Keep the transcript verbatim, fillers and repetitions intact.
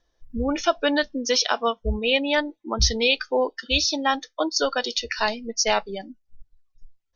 Nun verbündeten sich aber Rumänien, Montenegro, Griechenland und sogar die Türkei mit Serbien.